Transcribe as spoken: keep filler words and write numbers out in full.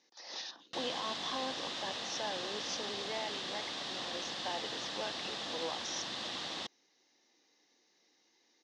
We are part of that zone, so we rarely recognize that it is working for us.